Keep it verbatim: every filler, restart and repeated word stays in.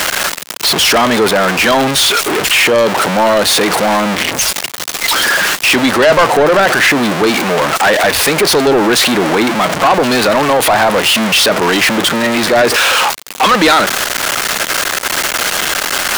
So Strami goes Aaron Jones. We have Chubb, Kamara, Saquon. Should we grab our quarterback or should we wait more? I, I think it's a little risky to wait. My problem is I don't know if I have a huge separation between any of these guys. I'm going to be honest.